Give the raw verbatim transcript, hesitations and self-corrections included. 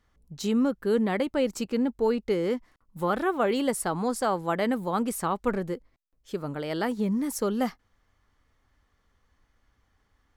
ஜிம்முக்கு நடைப்பயிற்சிக்குன்னு போயிட்டு வர்ற வழில சமோசா, வடைன்னு வாங்கி சாப்பிடுறது, இவங்கள எல்லாம் என்ன சொல்ல?